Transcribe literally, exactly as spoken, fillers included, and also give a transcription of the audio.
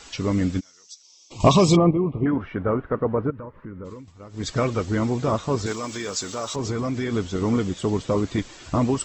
ჩება მიმდინარეობს. ახალ ზელანდიურ დღიურში დავით კაკაბაძე დათქვირდა, რომ რაგბის გარდა გვიანბობდა ახალ ზელანდიაზე და ახალ ზელანდიელებზე, რომლებიც როგორც დავითი ამბობს